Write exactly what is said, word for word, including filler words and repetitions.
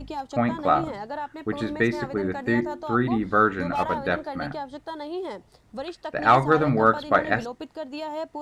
point cloud, which is basically the th three D version of a depth map. The algorithm works by